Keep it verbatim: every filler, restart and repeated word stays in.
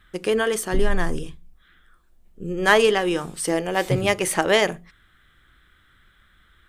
de que no le salió a nadie. Nadie la vio, o sea, no la tenía que saber.